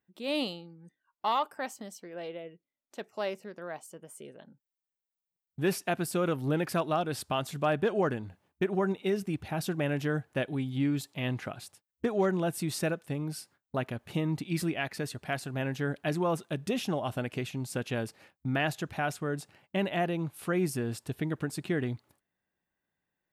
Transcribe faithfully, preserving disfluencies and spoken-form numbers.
games, all Christmas related, to play through the rest of the season. This episode of Linux Out Loud is sponsored by Bitwarden. Bitwarden is the password manager that we use and trust. Bitwarden lets you set up things like a PIN to easily access your password manager, as well as additional authentication such as master passwords and adding phrases to fingerprint security.